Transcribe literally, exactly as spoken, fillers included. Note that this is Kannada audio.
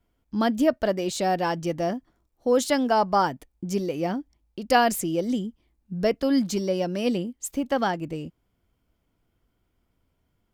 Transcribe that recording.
ಮಧ್ಯಪ್ರದೇಶ ರಾಜ್ಯದ ಹೋಶಂಗಾಬಾದ್ ಜಿಲ್ಲೆಯ ಇಟಾರ್ಸಿಯಲ್ಲಿ ಬೆತುಲ್ ಜಿಲ್ಲೆಯ ಮೇಲೆ ಸ್ಥಿತವಾಗಿದೆ.